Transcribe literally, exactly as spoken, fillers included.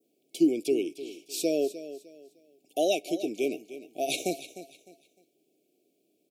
two and three. So I like cooking dinner. Uh,